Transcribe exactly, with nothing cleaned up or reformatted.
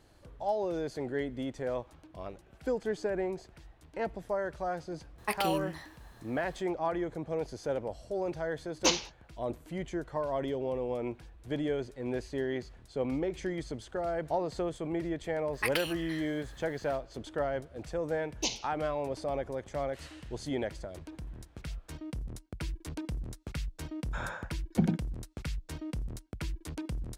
All of this in great detail on filter settings, amplifier classes, power, matching audio components to set up a whole entire system on future Car Audio one oh one videos in this series. So make sure you subscribe, all the social media channels, whatever you use, check us out, subscribe. Until then, I'm Alan with Sonic Electronics. We'll see you next time.